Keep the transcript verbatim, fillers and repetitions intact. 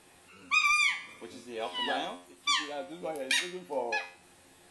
What you say, Uncle Mayo? Yeah, this one is looking for